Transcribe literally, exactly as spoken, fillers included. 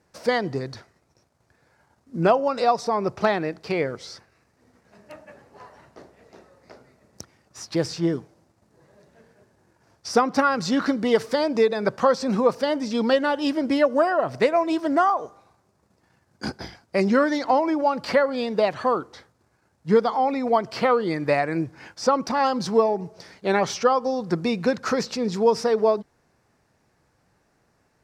offended, no one else on the planet cares. It's just you. Sometimes you can be offended, and the person who offended you may not even be aware of it. They don't even know. And you're the only one carrying that hurt. You're the only one carrying that. And sometimes we'll, in our struggle to be good Christians, we'll say, well,